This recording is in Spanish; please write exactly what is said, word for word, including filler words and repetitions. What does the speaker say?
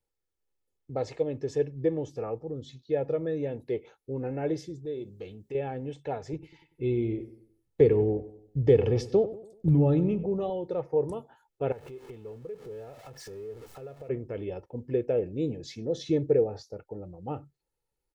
básicamente ser demostrado por un psiquiatra mediante un análisis de veinte años casi, eh, pero de resto no hay ninguna otra forma para que el hombre pueda acceder a la parentalidad completa del niño, si no siempre va a estar con la mamá.